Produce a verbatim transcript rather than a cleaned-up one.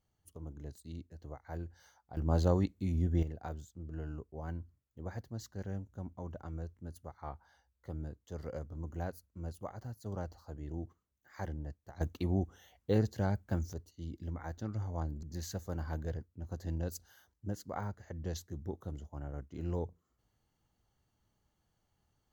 መግለጺ እቲ በዓል ኣልማዛዊ ዩቤል ኣብ ዝጽምብለሉ እዋን ንባሕቲ መስከረም ከም ኣውደ ዓመት መጽበዓ ከም ትርአ ብምግላጽ መጽባዕታት ዘውራ ተኸቢሩ ሓርነት ተዓቂቡ ኤርትራ ከም ፍትሒ ልምዓትን ረህዋን ዝሰፈነ ሃገር ንኽትህነጽ መጽበዓ ክሕደስ ግቡእ ከም ዝኾነ ረዲኡሎ